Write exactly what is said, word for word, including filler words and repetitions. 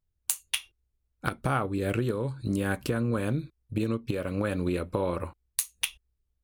apar wiye aryo nya ki angwen bino pyera ngwen wiye aboro.